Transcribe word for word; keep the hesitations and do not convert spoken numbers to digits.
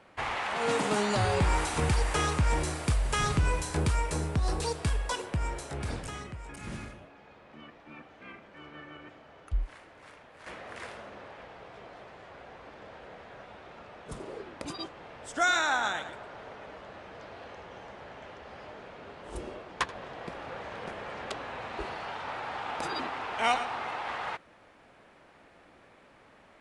Strike! Out.